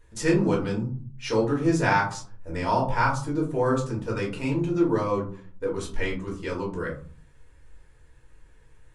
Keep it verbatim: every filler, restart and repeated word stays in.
The Tin Woodman shouldered his axe, and they all passed through the forest until they came to the road that was paved with yellow brick.